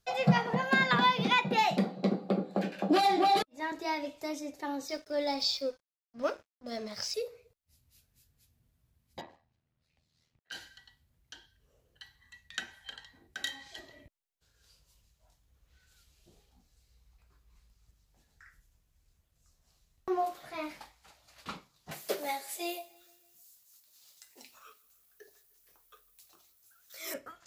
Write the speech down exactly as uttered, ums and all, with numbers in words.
Gentil avec toi, je vais te faire un chocolat chaud. Bon, bah merci. Mon frère. Merci.